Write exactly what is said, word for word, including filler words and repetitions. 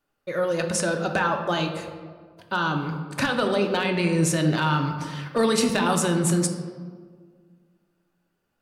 early episode about like um, kind of the late nineties and um, early two thousands and